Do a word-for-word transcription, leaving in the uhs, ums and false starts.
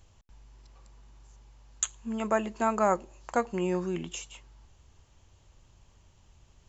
у меня болит нога как мне ее вылечить